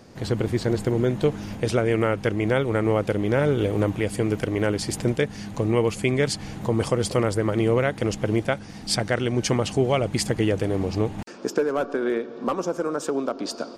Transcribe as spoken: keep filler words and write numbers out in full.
que se precisa en este momento es la de una terminal, una nueva terminal, una ampliación de terminal existente con nuevos fingers, con mejores zonas de maniobra que nos permita sacarle mucho más jugo a la pista que ya tenemos, ¿no? Este debate de vamos a hacer una segunda pista,